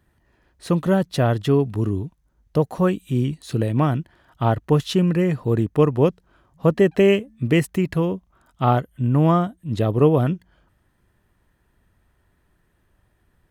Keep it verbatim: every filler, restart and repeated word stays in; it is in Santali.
ᱥᱚᱝᱠᱚᱨᱟᱪᱟᱨᱡᱚ ᱵᱩᱨᱩ ᱛᱚᱠᱷᱚᱭᱼᱤ ᱥᱩᱞᱟᱹᱭᱢᱟᱱ ᱟᱨ ᱯᱚᱪᱷᱤᱢ ᱨᱮ ᱦᱚᱨᱤ ᱯᱚᱨᱵᱚᱛ ᱦᱚᱛᱮᱛᱮ ᱵᱮᱥᱛᱤᱴᱷ ᱟᱨ ᱱᱚᱣᱟ ᱡᱟᱵᱟᱨᱳᱣᱟᱱ